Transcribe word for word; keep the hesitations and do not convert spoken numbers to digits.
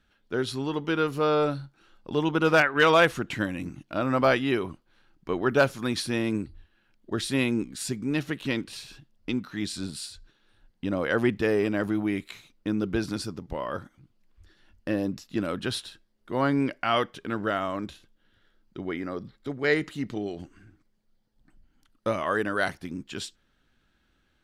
there's a little bit of uh, a little bit of that real life returning. I don't know about you, but we're definitely seeing we're seeing significant increases, you know, every day and every week in the business at the bar. And, you know, just going out and around the way, you know, the way people uh, are interacting, just